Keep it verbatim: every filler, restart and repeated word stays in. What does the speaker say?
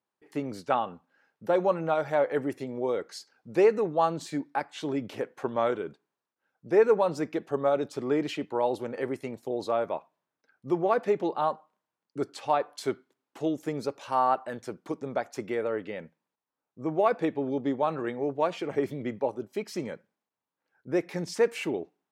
things done. They want to know how everything works. They're the ones who actually get promoted. They're the ones that get promoted to leadership roles when everything falls over. The why people aren't the type to pull things apart and to put them back together again. The why people will be wondering, well, why should I even be bothered fixing it? They're conceptual.